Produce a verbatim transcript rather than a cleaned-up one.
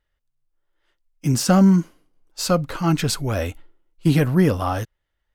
In some subconscious way, he had realized